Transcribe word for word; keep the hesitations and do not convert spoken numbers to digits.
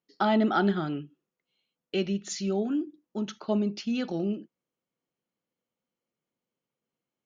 einem Anhang: Edition und Kommentierung